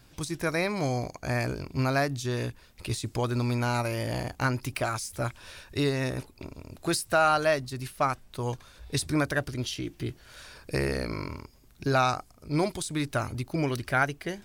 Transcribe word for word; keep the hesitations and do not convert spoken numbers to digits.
Depositeremo eh, una legge che si può denominare anticasta. E questa legge di fatto esprime tre principi: eh, la non possibilità di cumulo di cariche,